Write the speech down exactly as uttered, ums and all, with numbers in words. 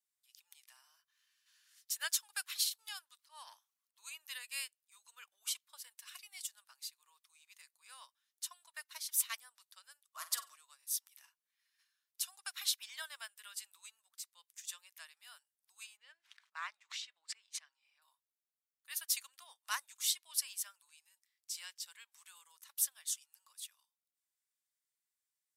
얘기입니다. 지난 천구백팔십 년부터 노인들에게 요금을 오십 퍼센트 할인해주는 방식으로 도입이 됐고요. 천구백팔십사 년부터는 완전 무료가 됐습니다. 천구백팔십일 년에 만들어진 노인복지법 규정에 따르면 노인은 만 육십오 세 이상이에요. 그래서 지금도 만 육십오 세 이상 노인은 지하철을 무료로 탑승할 수 있는 거죠.